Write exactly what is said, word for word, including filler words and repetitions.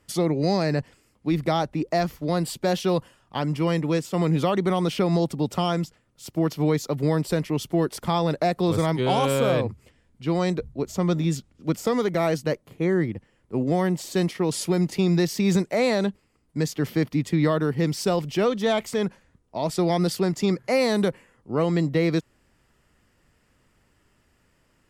episode one, we've got the F one special. I'm joined with someone who's already been on the show multiple times, sports voice of Warren Central Sports, Colin Eccles, What's and I'm good? also joined with some of these with some of the guys that carried the Warren Central swim team this season, and Mister fifty-two yarder himself, Joe Jackson, also on the swim team, and Roman Davis.